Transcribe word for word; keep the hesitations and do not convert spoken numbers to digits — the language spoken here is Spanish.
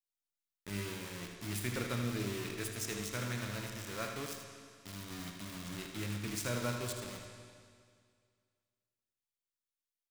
eh, y estoy tratando de, de especializarme en análisis de datos y, y, y en utilizar datos como